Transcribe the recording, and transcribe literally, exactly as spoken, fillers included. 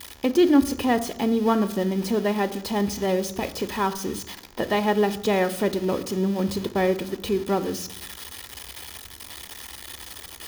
It did not occur to any one of them until they had returned to their respective houses that they had left J. Elfreda locked in the haunted abode of the two brothers.